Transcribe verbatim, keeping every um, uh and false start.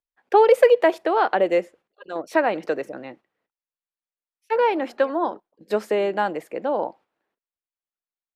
通り過ぎた人はあれです。あの、社外の人ですよね。社外の人も女性なんですけど、